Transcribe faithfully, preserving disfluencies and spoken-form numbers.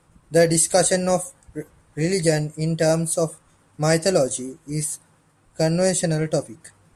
The discussion of religion in terms of mythology is a conventional topic.